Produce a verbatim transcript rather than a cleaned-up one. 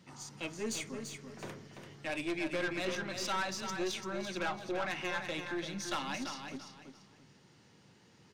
of this room. Now, to give you better measurement sizes, this room is about four and a half acres in size.